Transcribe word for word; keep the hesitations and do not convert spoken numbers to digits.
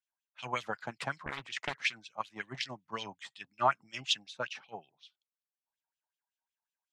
However, contemporary descriptions of the original brogues did not mention such holes.